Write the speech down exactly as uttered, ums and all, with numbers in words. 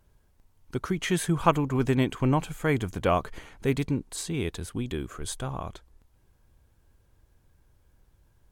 The creatures who huddled within it were not afraid of the dark. They didn't see it as we do for a start.